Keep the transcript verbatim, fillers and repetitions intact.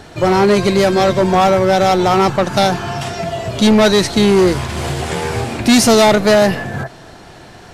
बनाने के लिए हमारे को माल वगैरह लाना पड़ता है। कीमत इसकी तीस हज़ार रुपये है।